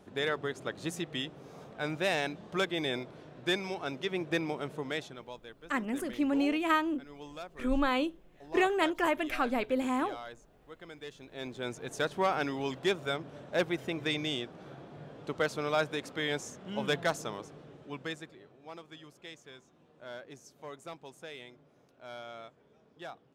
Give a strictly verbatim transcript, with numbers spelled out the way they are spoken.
Databricks like G C P, and then plugging in Dynamo and giving Dynamo information about their business. อ่านหนังสือพิมพ์วันนี้หรือยังรู้ไหมเรื่องนั้นกลายเป็นข่าวใหญ่ไปแล้ว recommendation engines et cetera and we will give them everything they need to personalize the experience of their customers. Well, basically one of the use cases uh, is for example saying uh, yeah